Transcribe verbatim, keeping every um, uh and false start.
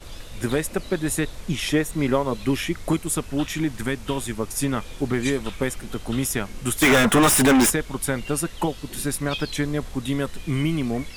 двеста петдесет и шест милиона души, които са получили две дози ваксина, обяви Европейската комисия. Достигането на седемдесет процента, за колкото се смята, че е необходимият минимум